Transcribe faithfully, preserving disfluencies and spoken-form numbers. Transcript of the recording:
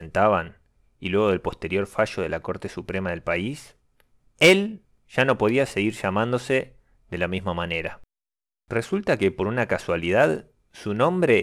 presentaban, y luego del posterior fallo de la Corte Suprema del país, él ya no podía seguir llamándose de la misma manera. Resulta que por una casualidad, su nombre